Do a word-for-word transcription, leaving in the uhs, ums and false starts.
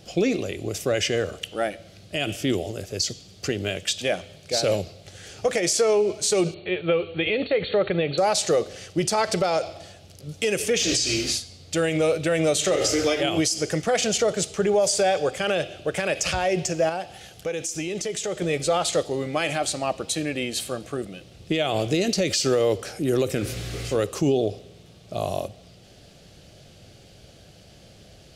completely with fresh air. Right. And fuel if it's pre-mixed. Yeah, got so, it. Okay, so, so the, the intake stroke and the exhaust stroke, we talked about inefficiencies during the during those strokes. Like yeah. we, the compression stroke is pretty well set. We're kind of we're kind of tied to that, but it's the intake stroke and the exhaust stroke where we might have some opportunities for improvement. Yeah, the intake stroke, you're looking for a cool uh,